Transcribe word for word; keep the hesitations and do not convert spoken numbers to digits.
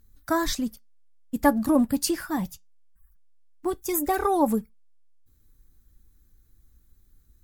кашлять и так громко чихать. Будьте здоровы!